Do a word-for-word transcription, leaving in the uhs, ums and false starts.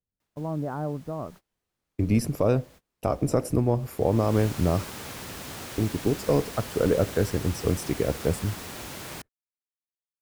along the Isle of Dogs. In diesem Fall Datensatznummer, Vorname, Nach, den Geburtsort, aktuelle Adresse und sonstige Adressen.